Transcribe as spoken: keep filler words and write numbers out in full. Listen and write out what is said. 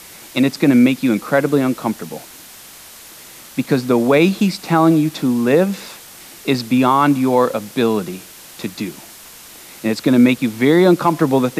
and it's going to make you incredibly uncomfortable. Because the way he's telling you to live is beyond your ability to do. And it's going to make you very uncomfortable to think